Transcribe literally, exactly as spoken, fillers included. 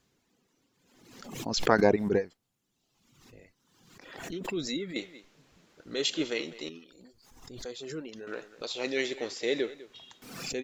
Vamos pagar em breve. É. Inclusive, mês que vem tem, tem festa junina, né? Nossas reuniões de conselho